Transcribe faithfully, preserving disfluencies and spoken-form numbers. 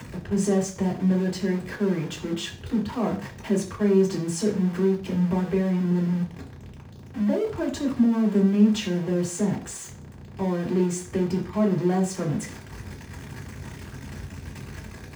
possessed that military courage which Plutarch has praised in certain Greek and barbarian women. They partook more of the nature of their sex, or at least they departed less from its